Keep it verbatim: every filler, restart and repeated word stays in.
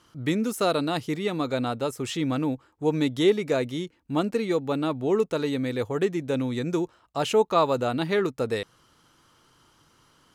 ಬಿಂದುಸಾರನ ಹಿರಿಯ ಮಗನಾದ ಸುಶೀಮನು ಒಮ್ಮೆ ಗೇಲಿಗಾಗಿ ಮಂತ್ರಿಯೊಬ್ಬನ ಬೋಳು ತಲೆಯ ಮೇಲೆ ಹೊಡೆದಿದ್ದನು ಎಂದು ಅಶೋಕಾವದಾನ ಹೇಳುತ್ತದೆ.